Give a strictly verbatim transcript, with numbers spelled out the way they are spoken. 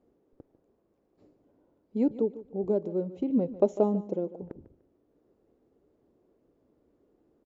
ютуб угадываем фильмы по саундтреку